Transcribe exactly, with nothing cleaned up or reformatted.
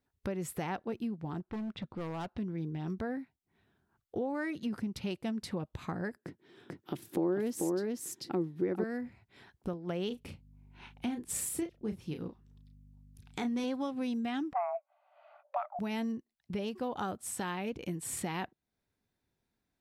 But is that what you want them to grow up and remember? Or you can take them to a park, a forest, a, forest, a river, the lake, and sit with you. And they will remember when they go outside and sat